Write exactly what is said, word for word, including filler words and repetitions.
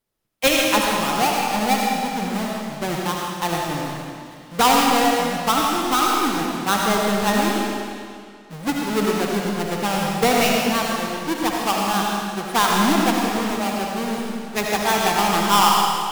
Et à ce moment-là, on reste beaucoup moins d'un an à la semaine. Donc, vous pensez ensemble, dans quelques années, vous pouvez développer des compétences dès maintenant pour être plus performants, pour faire mieux performer nos entreprises, pour être capable d'avoir encore